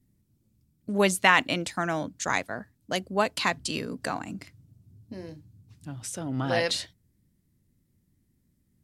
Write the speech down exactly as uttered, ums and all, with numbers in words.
was that internal driver? Like, what kept you going? Hmm. Oh, so much. Live.